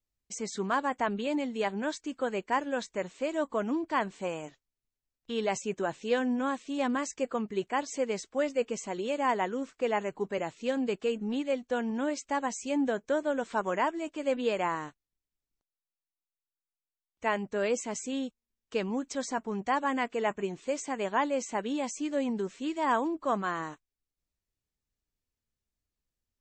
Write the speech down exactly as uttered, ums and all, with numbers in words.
Se sumaba también el diagnóstico de Carlos tercero con un cáncer. Y la situación no hacía más que complicarse después de que saliera a la luz que la recuperación de Kate Middleton no estaba siendo todo lo favorable que debiera. Tanto es así, que muchos apuntaban a que la princesa de Gales había sido inducida a un coma.